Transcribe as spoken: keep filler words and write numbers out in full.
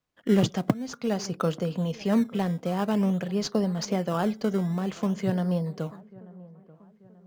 Los tapones clásicos de ignición planteaban un riesgo demasiado alto de un mal funcionamiento.